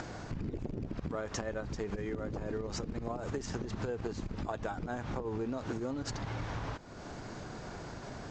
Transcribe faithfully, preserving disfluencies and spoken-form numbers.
rotator, T V rotator or something like this for this purpose. I don't know, probably not, to be honest.